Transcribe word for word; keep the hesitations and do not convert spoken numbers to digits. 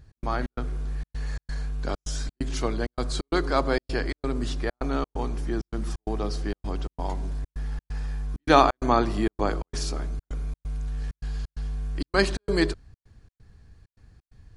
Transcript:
Gemeinde. Das liegt schon länger zurück, aber ich erinnere mich gerne und wir sind froh, dass wir heute Morgen wieder einmal hier bei euch sein können. Ich möchte mit